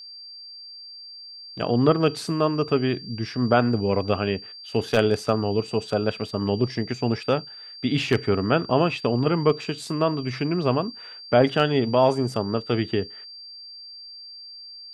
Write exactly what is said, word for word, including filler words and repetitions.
Ya onların açısından da tabii düşün, ben de bu arada hani sosyalleşsem ne olur, sosyalleşmesem ne olur? Çünkü sonuçta bir iş yapıyorum ben. Ama işte onların bakış açısından da düşündüğüm zaman belki hani bazı insanlar tabii ki